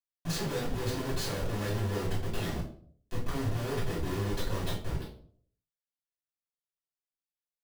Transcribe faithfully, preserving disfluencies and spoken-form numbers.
This event was in itself a mighty blow to the king. It proved more heavy in its consequence.